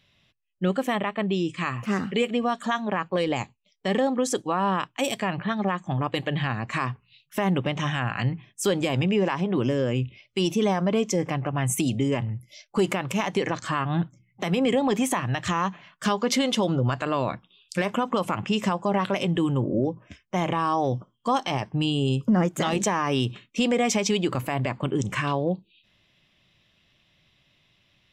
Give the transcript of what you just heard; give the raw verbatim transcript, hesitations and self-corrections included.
หนูกับแฟนรักกันดีค่ะเรียกได้ว่าคลั่งรักเลยแหละแต่เริ่มรู้สึกว่าไอ้อาการคลั่งรักของเราเป็นปัญหาค่ะแฟนหนูเป็นทหารส่วนใหญ่ไม่มีเวลาให้หนูเลยปีที่แล้วไม่ได้เจอกันประมาณสี่เดือนคุยกันแค่อาทิตย์ละครั้งแต่ไม่มีเรื่องมือที่สามนะคะเขาก็ชื่นชมหนูมาตลอดและครอบครัวฝั่งพี่เขาก็รักและเอ็นดูหนูแต่เราก็แอบมีน้อยใจน้อยใจที่ไม่ได้ใช้ชีวิตอยู่กับแฟนแบบคนอื่นเขา